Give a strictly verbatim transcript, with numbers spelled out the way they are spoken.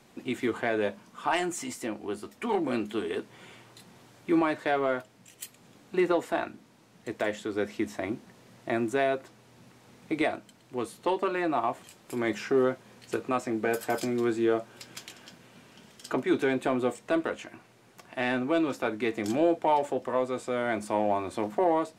if you had a high-end system with a turbo into it, you might have a little fan attached to that heatsink, and that again was totally enough to make sure that nothing bad happening with your computer in terms of temperature. And when we start getting more powerful processor and so on and so forth,